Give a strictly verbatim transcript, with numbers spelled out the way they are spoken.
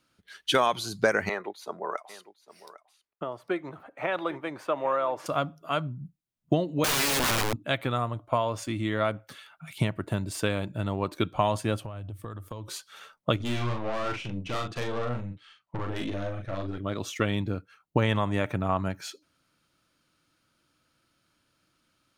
jobs is better handled somewhere else. Handled somewhere else. Well, speaking of handling things somewhere else, I I won't weigh in on economic policy here. I I can't pretend to say I, I know what's good policy. That's why I defer to folks like you and Warsh and John Taylor and or to, yeah, my colleagues like Michael Strain to weigh in on the economics.